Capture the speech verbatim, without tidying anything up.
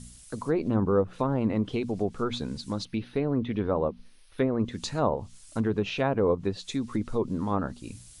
A great number of fine and capable persons must be failing to develop, failing to tell, under the shadow of this too prepotent monarchy.